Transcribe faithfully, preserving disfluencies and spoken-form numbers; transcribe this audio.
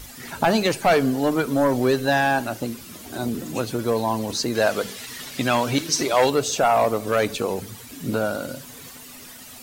I think there's probably a little bit more with that, and I think um, as we go along we'll see that. But, you know, he's the oldest child of Rachel. The